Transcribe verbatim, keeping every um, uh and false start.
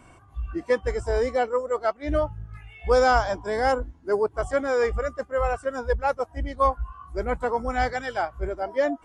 y gente que se dedica al rubro caprino pueda entregar degustaciones de diferentes preparaciones de platos típicos de nuestra comuna de Canela, pero también